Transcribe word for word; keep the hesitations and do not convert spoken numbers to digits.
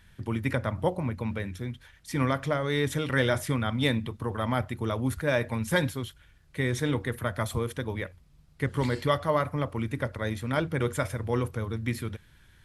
En política tampoco me convencen, sino la clave es el relacionamiento programático, la búsqueda de consensos, que es en lo que fracasó este gobierno, que prometió acabar con la política tradicional, pero exacerbó los peores vicios de